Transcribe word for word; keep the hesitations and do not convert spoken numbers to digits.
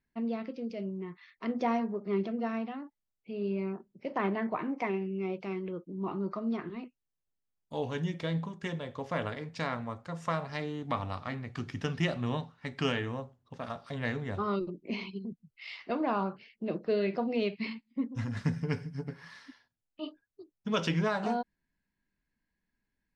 tham gia cái chương trình à, Anh trai vượt ngàn chông gai đó, thì à, cái tài năng của anh càng ngày càng được mọi người công nhận ấy. Ồ, hình như cái anh Quốc Thiên này có phải là anh chàng mà các fan hay bảo là anh này cực kỳ thân thiện đúng không? Hay cười đúng không? Có phải là anh này không nhỉ? Ờ, đúng rồi, nụ cười công nghiệp. Nhưng mà chính ra nhé, Ờ,